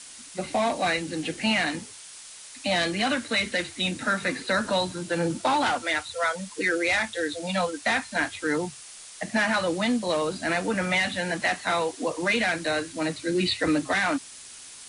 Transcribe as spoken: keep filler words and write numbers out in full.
the fault lines in Japan. And the other place I've seen perfect circles is in fallout maps around nuclear reactors, and we know that that's not true. That's not how the wind blows, and I wouldn't imagine that that's how what radon does when it's released from the ground.